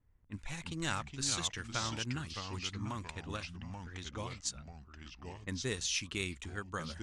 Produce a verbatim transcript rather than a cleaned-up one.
In packing up, the sister found a knife which the monk had left for his godson, and this she gave to her brother.